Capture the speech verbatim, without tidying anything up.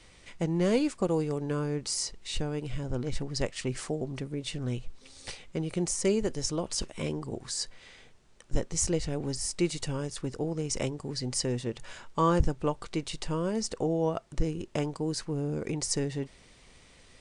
And now you've got all your nodes showing how the letter was actually formed originally. And you can see that there's lots of angles, that this letter was digitized with all these angles inserted, either block digitized or the angles were inserted